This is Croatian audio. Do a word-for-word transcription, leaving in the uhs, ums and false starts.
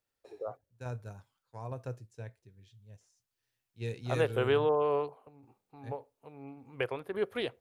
Da. Da, da. Hvala tatica Activision, yes. Je, jer... A ne, to je bilo... Mo... Battle dot net je bio prije.